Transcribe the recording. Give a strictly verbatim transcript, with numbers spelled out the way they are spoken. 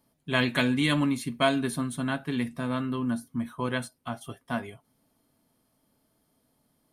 La Alcaldía Municipal de Sonsonate le está dando unas mejoras a su estadio.